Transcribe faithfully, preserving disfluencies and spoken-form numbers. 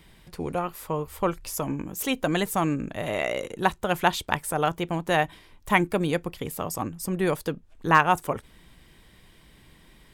metoder for folk som sliter med litt sånn eh, lettere flashbacks, eller at de på en måte tenker mye på kriser og sånn, som du ofte lærer at folk